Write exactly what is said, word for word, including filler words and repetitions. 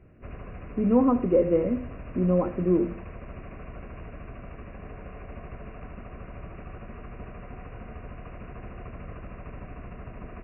We know how to get there, we know what to do.